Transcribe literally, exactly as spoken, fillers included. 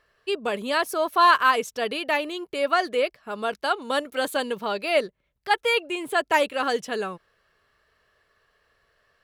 ई बढ़िया सोफा आ study dining table देखि हमर तँ मन प्रसन्न भऽ गेल। कतेक दिनसँ ताकि रहल छलहुँ।